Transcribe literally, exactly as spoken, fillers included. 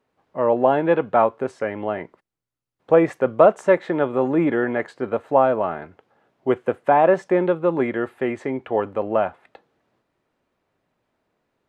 are aligned at about the same length. Place the butt section of the leader next to the fly line, with the fattest end of the leader facing toward the left.